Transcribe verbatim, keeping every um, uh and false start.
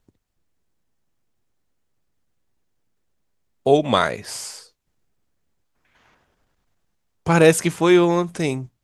Ou mais. Parece que foi ontem.